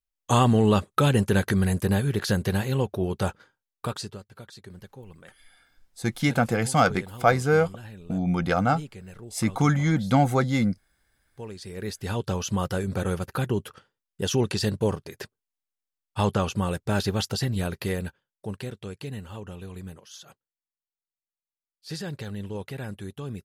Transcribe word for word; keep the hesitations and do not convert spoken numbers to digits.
Aamulla kahdeskymmenesyhdeksäs elokuuta kaksituhattakaksikymmentäkolme. Ce qui est intéressant avec Pfizer ou Moderna, c'est qu'au lieu d'envoyer une... Poliisi eristi hautausmaata ympäröivät kadut ja sulki sen portit. Hautausmaalle pääsi vasta sen jälkeen, kun kertoi, kenen haudalle oli menossa. Sisäänkäynnin luo kerääntyi toimittajia.